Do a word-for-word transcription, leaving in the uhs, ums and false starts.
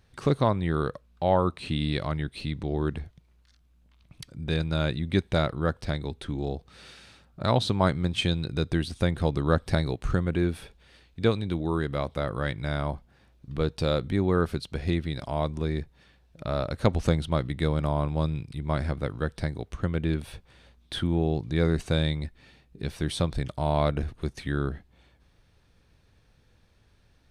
click on your R key on your keyboard, then uh, you get that rectangle tool. I also might mention that there's a thing called the rectangle primitive. You don't need to worry about that right now, but uh, be aware if it's behaving oddly. Uh, a couple things might be going on. One, you might have that rectangle primitive tool. The other thing, if there's something odd with your